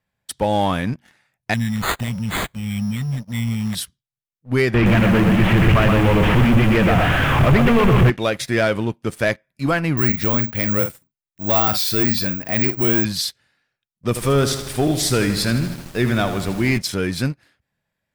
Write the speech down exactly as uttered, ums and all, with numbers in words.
spine and an established union that means where they're going to be because they've played a lot of footy together. I think a lot of people actually overlook the fact you only rejoined Penrith last season, and it was the first full season, even though it was a weird season,